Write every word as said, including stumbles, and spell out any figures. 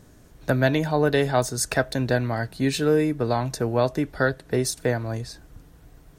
The many holiday houses kept in Denmark usually belong to wealthy Perth-based families.